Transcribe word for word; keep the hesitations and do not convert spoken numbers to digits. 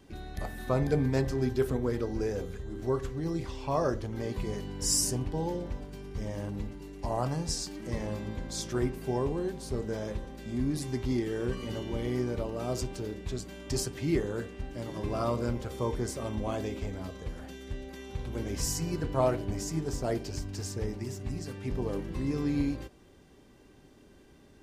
a fundamentally different way to live. We've worked really hard to make it simple and honest and straightforward so that use the gear in a way that allows it to just disappear and allow them to focus on why they came out there. When they see the product and they see the site, to, to say these, these are people are really